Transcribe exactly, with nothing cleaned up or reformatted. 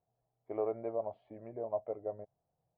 che lo rendevano simile a una pergamena.